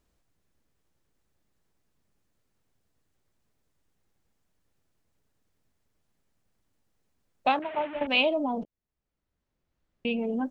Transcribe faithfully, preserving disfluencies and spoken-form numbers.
Có, nó có giá vé đúng không? Riêng nó